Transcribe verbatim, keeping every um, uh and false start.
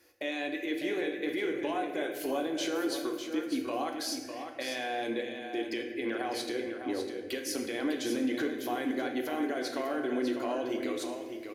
And if you had if you had bought that flood insurance for fifty bucks and it did in your house did you know get some damage and then you couldn't find the guy, you found the guy's card, and when you called he goes